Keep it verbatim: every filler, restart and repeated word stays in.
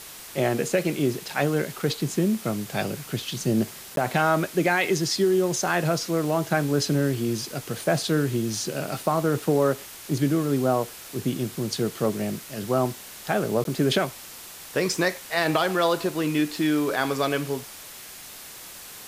And the second is Tyler Christensen from tyler christensen dot com. The guy is a serial side hustler, longtime listener. He's a professor. He's a father of four. He's been doing really well with the influencer program as well. Tyler, welcome to the show. Thanks, Nick. And I'm relatively new to Amazon Influencer.